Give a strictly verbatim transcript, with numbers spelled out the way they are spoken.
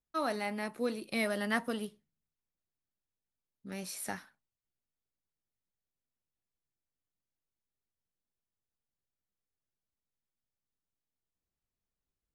ولا نابولي ايه ولا نابولي؟ ماشي صح.